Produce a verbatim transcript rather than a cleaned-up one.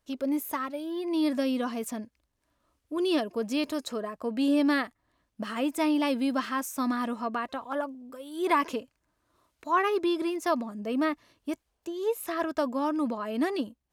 ती पनि साह्रै निर्दयी रहेछन्। उनीहरूको जेठो छोराको बिहेमा भाइचाहिँलाई विवाह समारोहबाट अलग्गै राखे। पढाइ बिग्रिन्छ भन्दैमा यति साह्रो त गर्नुभएन नि?